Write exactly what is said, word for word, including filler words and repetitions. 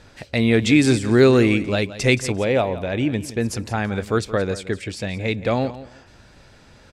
And, you know, Jesus really, like, takes away all of that. He even spends some time in the first part of that scripture saying, hey, don't,